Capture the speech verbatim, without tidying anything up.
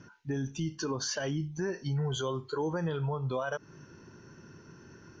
del titolo Said in uso altrove nel mondo arabo.